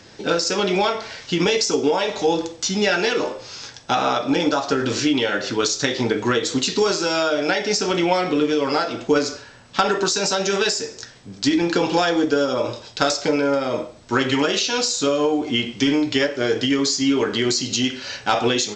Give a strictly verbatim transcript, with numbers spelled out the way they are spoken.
Uh, seventy-one, he makes a wine called Tignanello, uh, named after the vineyard he was taking the grapes, which it was uh, in nineteen seventy-one, believe it or not, it was one hundred percent Sangiovese. Didn't comply with the Tuscan uh, regulations, so it didn't get a D O C or D O C G appellation.